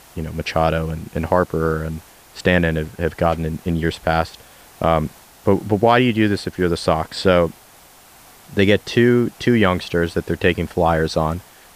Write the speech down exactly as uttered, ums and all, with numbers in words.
you know, Machado and, and Harper and Stanton have, have gotten in, in years past. Um, but but why do you do this if you're the Sox? So they get two two youngsters that they're taking flyers on.